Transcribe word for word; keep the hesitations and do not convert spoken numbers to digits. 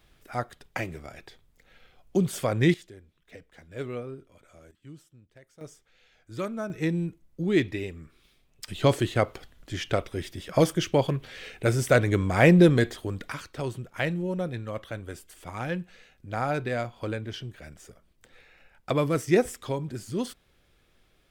Akt eingeweiht. Und zwar nicht in Cape Canaveral oder Houston, Texas, sondern in Uedem. Ich hoffe, ich habe die Stadt richtig ausgesprochen. Das ist eine Gemeinde mit rund achttausend Einwohnern in Nordrhein-Westfalen, nahe der holländischen Grenze. Aber was jetzt kommt, ist so